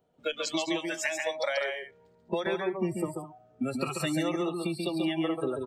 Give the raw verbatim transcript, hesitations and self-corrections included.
de los novios de Zen contra él. Por el bautizo, nuestro Señor los hizo miembros de la